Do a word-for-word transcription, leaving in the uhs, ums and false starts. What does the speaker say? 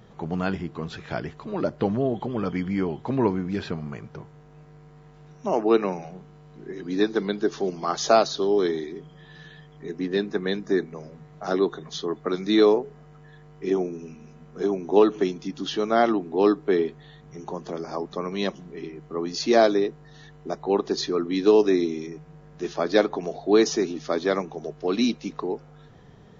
comunales y concejales. ¿Cómo la tomó, cómo la vivió, cómo lo vivió ese momento? No, bueno, evidentemente fue un masazo, eh, evidentemente no, algo que nos sorprendió, es un, es un golpe institucional, un golpe en contra de las autonomías eh, provinciales. La Corte se olvidó de, de fallar como jueces y fallaron como políticos.